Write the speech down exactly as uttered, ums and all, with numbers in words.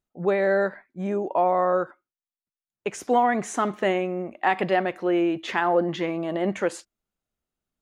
where you are exploring something academically challenging and interesting,